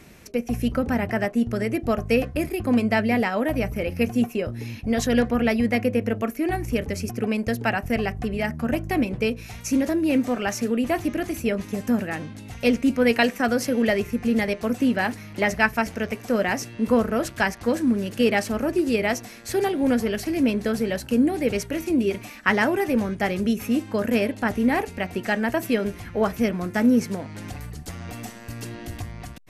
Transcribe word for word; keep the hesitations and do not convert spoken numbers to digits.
específico para cada tipo de deporte es recomendable a la hora de hacer ejercicio, no solo por la ayuda que te proporcionan ciertos instrumentos para hacer la actividad correctamente, sino también por la seguridad y protección que otorgan. El tipo de calzado según la disciplina deportiva, las gafas protectoras, gorros, cascos, muñequeras o rodilleras son algunos de los elementos de los que no debes prescindir a la hora de montar en bici, correr, patinar, practicar natación o hacer montañismo.